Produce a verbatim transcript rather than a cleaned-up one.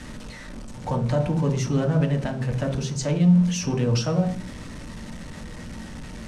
Kontatuko dizudana benetan gertatu zitzaien zure osaba?